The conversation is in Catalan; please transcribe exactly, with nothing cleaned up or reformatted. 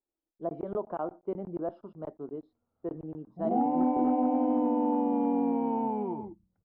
La gent local tenen diversos mètodes per minimitzar els riscos de l'accident.